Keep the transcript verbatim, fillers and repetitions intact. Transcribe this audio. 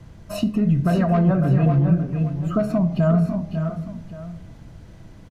Cité du Palais Royal de Belleville, soixante-quinze,